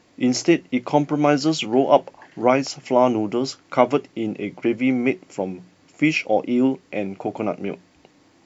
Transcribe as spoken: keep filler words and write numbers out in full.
Instead, it comprises rolled-up rice flour noodles covered in a gravy made from fish or eel and coconut milk.